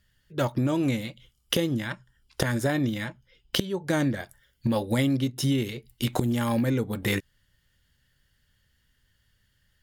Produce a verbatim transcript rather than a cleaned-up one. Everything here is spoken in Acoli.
dok nonge Kenya, Tanzania ki Uganda ma weng gitye i kunyago me lobo del.